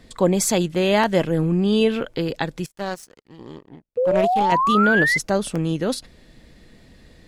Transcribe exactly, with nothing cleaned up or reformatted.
con esa idea de reunir eh, artistas eh, con origen latino en los Estados Unidos.